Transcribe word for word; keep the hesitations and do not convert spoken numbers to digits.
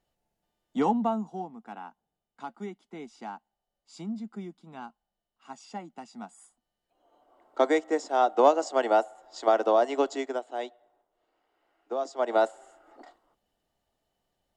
よんばんホームから各駅停車新宿行きが発車いたします。各駅停車ドアが閉まります。閉まるドアにご注意ください。ドア閉まります。